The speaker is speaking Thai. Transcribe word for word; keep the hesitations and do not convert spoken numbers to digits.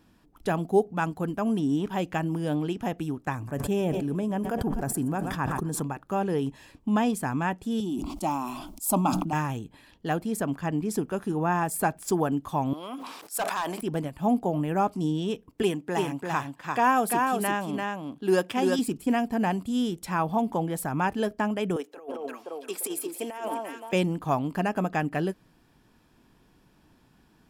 จำคุกบางคนต้องหนีภัยการเมืองลี้ภัยไปอยู่ต่างประเทศหรือไม่งั้นก็ถูกตัดสินว่าขาดคุณสมบัติก็เลยไม่สามารถที่จะสมัครได้แล้วที่สำคัญที่สุดก็คือว่าสัดส่วนของสภานิติบัญญัติฮ่องกงในรอบนี้เปลี่ยนแปลงค่ะเก้าสิบที่นั่งเหลือแค่ยี่สิบที่นั่งเท่านั้นที่ชาวฮ่องกงจะสามารถเลือกตั้งได้โดยตรงอีกสี่สิบที่นั่งเป็นของคณะกรรมการการเลือก